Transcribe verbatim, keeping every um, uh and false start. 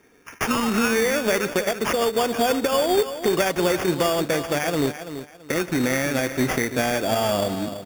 Here, ready for episode one hundred. Congratulations, Bone. Thanks for having me. Thank you, man. I appreciate that. Um,